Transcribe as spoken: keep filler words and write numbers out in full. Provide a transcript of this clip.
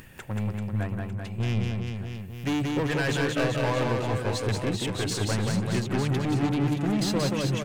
twenty nineteen. The organizers of our local festivities, Chris Lang, is going to be leading three selections